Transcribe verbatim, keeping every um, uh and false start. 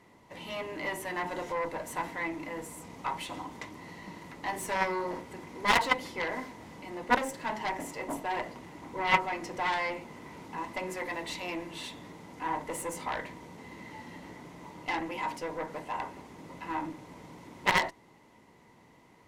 Pain is inevitable, but suffering is optional. And so the logic here, in the Buddhist context, it's that we're all going to die, uh, things are going to change, uh, this is hard. And we have to work with that. Um, but